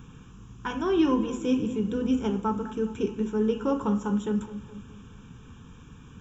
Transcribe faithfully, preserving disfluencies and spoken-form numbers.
I know you will be safe if you do this at a barbecue pit with a liquor consumption pool